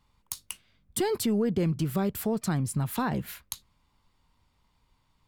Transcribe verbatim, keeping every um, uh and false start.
twenty wey dem divide four times na five.